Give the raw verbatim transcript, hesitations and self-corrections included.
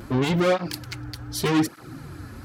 River, so